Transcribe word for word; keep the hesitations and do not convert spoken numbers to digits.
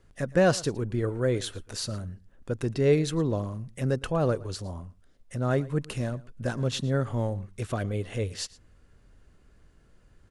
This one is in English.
At best it would be a race with the sun, but the days were long and the twilight was long, and I would camp that much nearer home if I made haste.